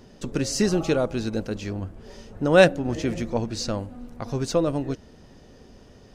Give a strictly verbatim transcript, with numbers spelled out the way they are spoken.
Precisam tirar a presidenta Dilma. Não é por motivo de corrupção. A corrupção nós vamos